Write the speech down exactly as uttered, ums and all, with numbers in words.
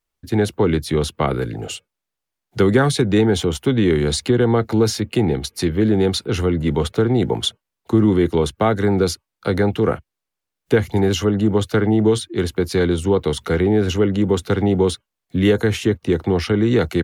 Jungtinės policijos padalinius. Daugiausia dėmesio studijoje skiriama klasikinėms civilinėms žvalgybos tarnyboms, kurių veiklos pagrindas agentūra. Techninės žvalgybos tarnybos ir specializuotos karinės žvalgybos tarnybos lieka šiek tiek nuošalyje kaip